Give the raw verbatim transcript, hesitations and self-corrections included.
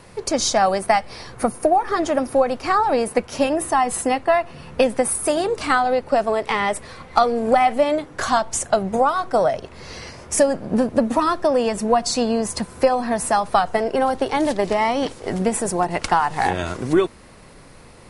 To show is that for four hundred forty calories, the king-size Snicker is the same calorie equivalent as eleven cups of broccoli. So the, the broccoli is what she used to fill herself up. And, you know, at the end of the day, this is what had got her. Yeah, real